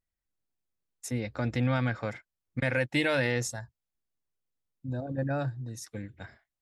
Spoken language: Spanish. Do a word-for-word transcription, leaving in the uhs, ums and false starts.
Sí, continúa mejor. Me retiro de esa. No, no, no, disculpa.